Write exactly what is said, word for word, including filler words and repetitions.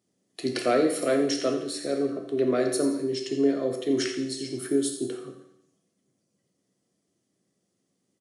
Die drei freien Standesherren hatten gemeinsam eine Stimme auf dem Schlesischen Fürstentag.